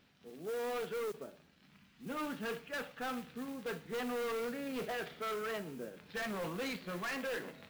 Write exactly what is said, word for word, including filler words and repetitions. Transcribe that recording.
The war's over. News has just come through that General Lee has surrendered. General Lee surrendered?